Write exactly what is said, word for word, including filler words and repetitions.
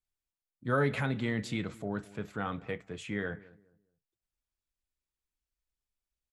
you're already kind of guaranteed a fourth, fifth round pick this year.